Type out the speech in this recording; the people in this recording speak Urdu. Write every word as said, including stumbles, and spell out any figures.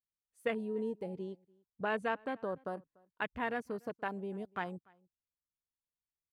صہیونی تحریک باضابطہ طور پر اٹھارہ سو ستانوے میں قائم